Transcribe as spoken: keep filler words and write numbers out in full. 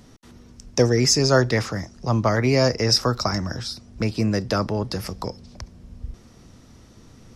The races are different: Lombardia is for climbers, making the double difficult.